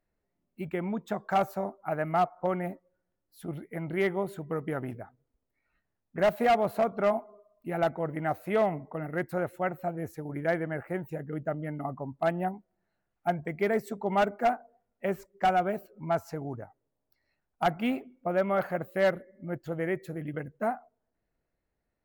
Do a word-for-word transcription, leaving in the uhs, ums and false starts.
y que en muchos casos además pone en riesgo su propia vida. Gracias a vosotros y a la coordinación con el resto de fuerzas de seguridad y de emergencia que hoy también nos acompañan, Antequera y su comarca es cada vez más segura. Aquí podemos ejercer nuestro derecho de libertad